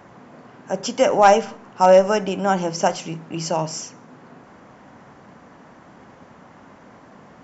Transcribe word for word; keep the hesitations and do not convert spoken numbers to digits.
A cheated wife however did not have such re resource